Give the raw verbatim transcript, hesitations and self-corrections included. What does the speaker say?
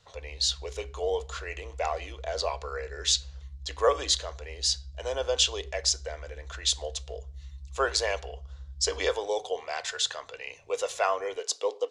companies with a goal of creating value as operators, to grow these companies, and then eventually exit them at an increased multiple. For example, say we have a local mattress company with a founder that's built the